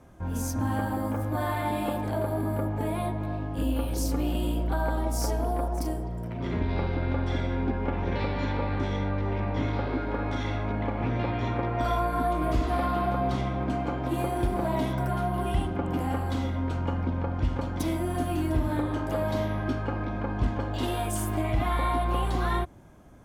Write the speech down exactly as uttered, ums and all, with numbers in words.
His mouth wide open, ears we also took. All along, you are going down. Do you wonder, is there anyone?